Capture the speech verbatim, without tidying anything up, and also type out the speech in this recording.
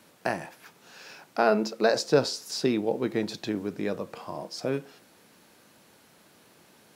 F. And let's just see what we're going to do with the other part. So